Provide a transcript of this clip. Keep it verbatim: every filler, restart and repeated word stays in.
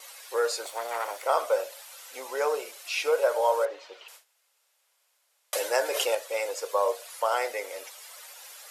Versus when you're an incumbent, you really should have already secured. And then the campaign is about finding and